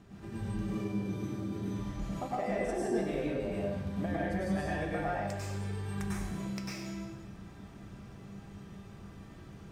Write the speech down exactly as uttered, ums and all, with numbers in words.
Okay, this is a video game. Merry Christmas and goodbye.